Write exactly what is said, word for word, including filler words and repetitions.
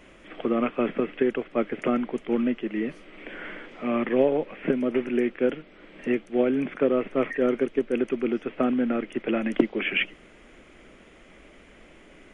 खुदा न खास्ता स्टेट ऑफ पाकिस्तान को तोड़ने के लिए रॉ से मदद लेकर एक वायलेंस का रास्ता अख्तियार करके पहले तो बलूचिस्तान में नारकी फैलाने की कोशिश की।